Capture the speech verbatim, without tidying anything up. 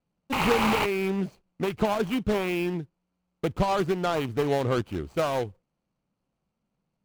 and names may cause you pain, but cars and knives, they won't hurt you. So